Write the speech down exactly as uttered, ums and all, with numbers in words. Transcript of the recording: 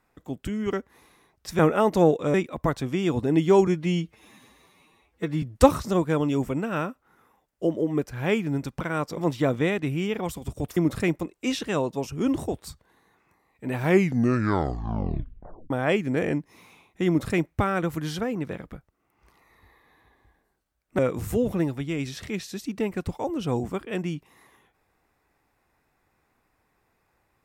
culturen. Terwijl een aantal uh, aparte werelden. En de Joden die, ja, die dachten er ook helemaal niet over na om, om met heidenen te praten. Want Jahweh, de Heer, was toch de God van Israël. Het was hun God. En de heidenen, ja. Maar heidenen en, en je moet geen paarden voor de zwijnen werpen. Uh, volgelingen van Jezus Christus, die denken er toch anders over. En die